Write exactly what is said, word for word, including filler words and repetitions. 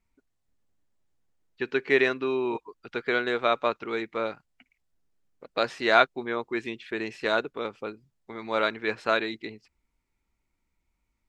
Que eu tô querendo. Eu tô querendo levar a patroa aí pra, pra passear, comer uma coisinha diferenciada pra fazer, comemorar o aniversário aí que a gente.